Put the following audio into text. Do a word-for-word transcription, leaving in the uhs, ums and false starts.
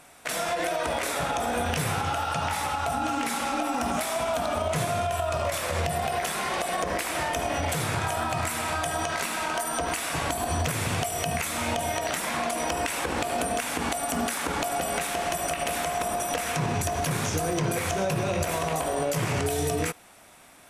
Jaya Jaya